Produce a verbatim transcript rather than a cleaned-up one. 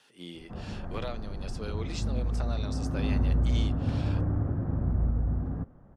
и выравнивание своего личного эмоционального состояния, и